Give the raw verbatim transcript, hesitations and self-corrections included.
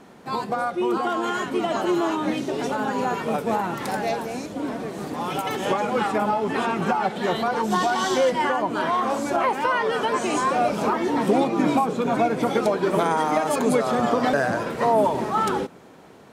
Spintonati dal primo momento che siamo arrivati qua. Qua noi siamo autorizzati a fare un banchetto. E fallo il banchetto. Tutti possono fare ciò che vogliono. Ma scusa. duecento metri. Oh.